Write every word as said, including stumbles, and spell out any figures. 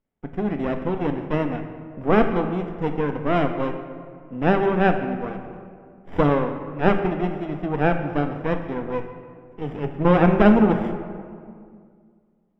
Opportunity, I totally understand that. Garoppolo needs to take care of the Browns, but that won't happen to Garoppolo. So that's going to be interesting to see what happens down the stretch here with, it's, it's more, I'm, I'm going to